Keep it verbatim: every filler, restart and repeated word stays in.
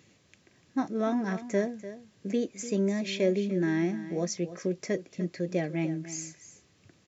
Not long after, lead singer Shirley Nair was recruited into their ranks.